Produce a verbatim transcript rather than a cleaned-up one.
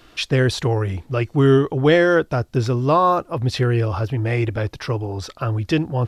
their story. Like, we're aware that there's a lot of material has been made about the Troubles, and we didn't want